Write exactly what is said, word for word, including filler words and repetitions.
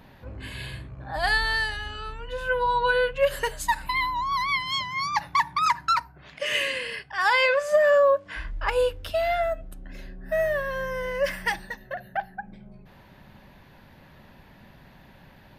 嗯，这是我，我是觉得 I'm so I can't